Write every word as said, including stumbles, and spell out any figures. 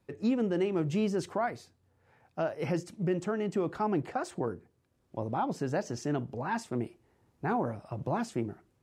even the name of Jesus Christ uh, has been turned into a common cuss word. Well, the Bible says that's a sin of blasphemy. Now we're a, a blasphemer.